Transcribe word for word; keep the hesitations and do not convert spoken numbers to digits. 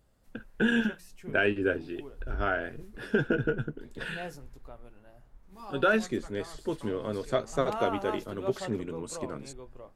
Sex 大事 Choice 大事。最高やったな。はい。皆さんとか見るね。まあ、あの、大好きですね。スポーツも、あの、サ、サッカー見たり、あの、ボクシング見るのも好きなんです。